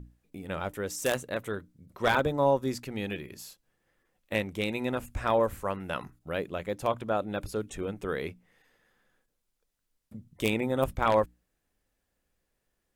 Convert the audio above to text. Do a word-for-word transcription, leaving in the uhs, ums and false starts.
you know, after assess, after grabbing all of these communities and gaining enough power from them, right? Like I talked about in episode two and three, gaining enough power